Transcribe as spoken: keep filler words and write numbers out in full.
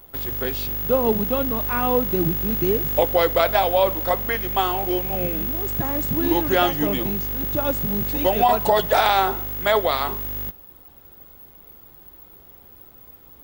Though we don't know how they will do this. Most times we European Union. The scriptures will think about